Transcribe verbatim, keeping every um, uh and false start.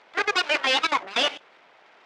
แล้วจะเป็นไปขนาดไหน